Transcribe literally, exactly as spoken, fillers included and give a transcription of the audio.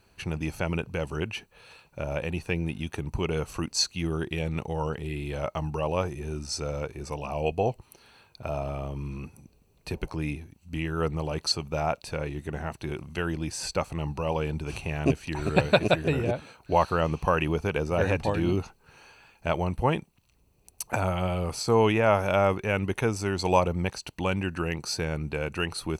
of the effeminate beverage. Uh, anything that you can put a fruit skewer in or a uh, umbrella is uh, is allowable. Um, typically, beer and the likes of that, uh, you're going to have to at very least stuff an umbrella into the can if you're uh, if you're going to yeah. walk around the party with it, as very I had important. to do at one point. Uh, so yeah, uh, and because there's a lot of mixed blender drinks and uh, drinks with